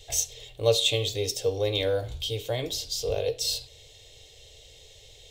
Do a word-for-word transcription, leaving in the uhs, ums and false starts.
And let's change these to linear keyframes so that it's